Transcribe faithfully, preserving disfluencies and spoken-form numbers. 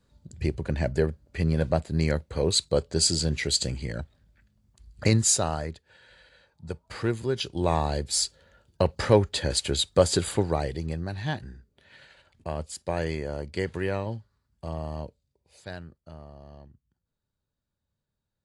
People can have their opinion about the New York Post, but this is interesting here. Inside, the privileged lives of protesters busted for rioting in Manhattan. Uh, it's by uh, Gabrielle uh, Fan... Uh,